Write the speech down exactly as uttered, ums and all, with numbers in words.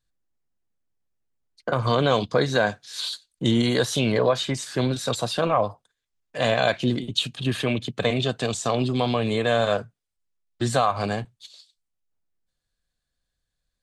Aham, não, pois é. E assim, eu achei esse filme sensacional. É aquele tipo de filme que prende a atenção de uma maneira bizarra, né?